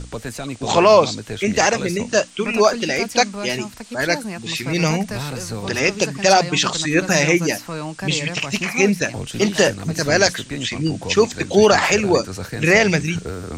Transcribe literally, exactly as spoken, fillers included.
potencjalnych وخلاص انت عارف ان انت طول الوقت لعيبتك يعني بقالك موسمين اهو لعيبتك بتلعب بشخصيتها هي مش بتكتيكك انت انت انت بقالك موسمين شفت كوره حلوه ريال مدريد